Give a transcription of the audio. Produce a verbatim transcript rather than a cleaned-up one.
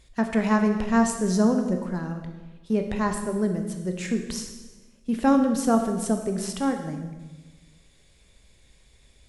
After having passed the zone of the crowd, he had passed the limits of the troops. He found himself in something startling.